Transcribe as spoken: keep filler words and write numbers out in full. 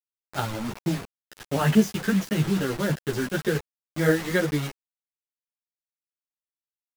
Um, who, well, I guess you couldn't say who they're with because they're just gonna you're you're gonna be